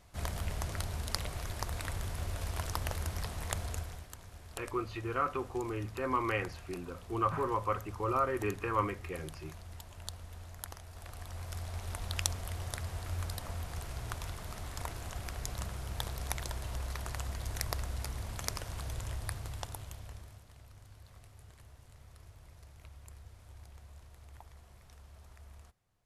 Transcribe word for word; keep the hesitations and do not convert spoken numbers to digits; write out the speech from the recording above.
È considerato come il tema Mansfield, una forma particolare del tema Mackenzie.